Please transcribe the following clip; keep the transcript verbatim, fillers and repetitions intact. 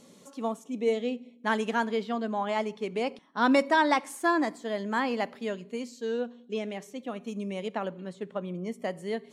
qui vont se libérer dans les grandes régions de Montréal et Québec, en mettant l'accent naturellement et la priorité sur les M R C qui ont été énumérés par le, Monsieur le Premier ministre, c'est-à-dire